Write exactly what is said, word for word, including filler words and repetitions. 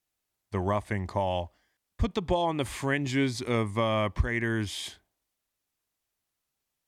the roughing call put the ball on the fringes of uh, Prater's